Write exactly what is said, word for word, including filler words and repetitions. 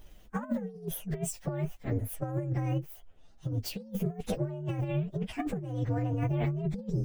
All the leaves burst forth from the swollen buds, and the trees looked at one another and complimented one another on their beauty.